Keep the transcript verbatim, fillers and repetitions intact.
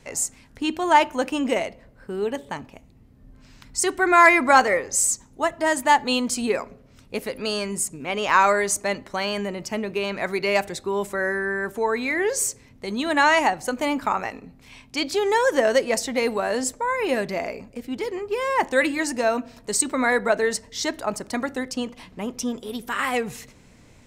People like looking good. Who'da thunk it? Super Mario Brothers. What does that mean to you? If it means many hours spent playing the Nintendo game every day after school for four years, then you and I have something in common. Did you know, though, that yesterday was Mario Day? If you didn't, yeah, thirty years ago, the Super Mario Brothers shipped on September thirteenth, nineteen eighty-five.